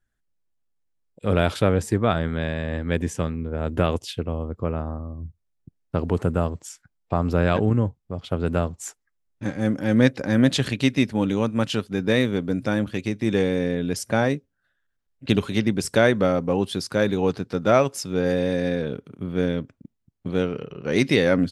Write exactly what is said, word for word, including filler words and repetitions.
אולי עכשיו יש סיבה עם uh, מדיסון והדארטס שלו וכל התרבות הדארטס. פעם זה היה אונו, ועכשיו זה דארטס. האמת, האמת שחיכיתי אתמול לראות Match of the Day, ובינתיים חיכיתי לסקאי, כאילו חיכיתי בסקאי, בערוץ של סקאי לראות את הדארטס, ו... ו... וראיתי, היה